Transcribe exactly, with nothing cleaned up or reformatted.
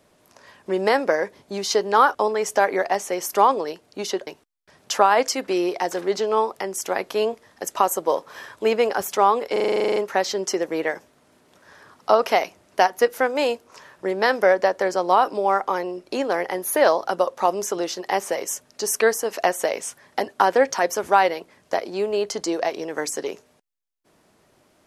Remember, you should not only start your essay strongly, you should try to be as original and striking as possible, leaving a strong impression to the reader. Okay, that's it from me. Remember that there's a lot more on eLearn and S I L about problem solution essays, discursive essays, and other types of writing that you need to do at university.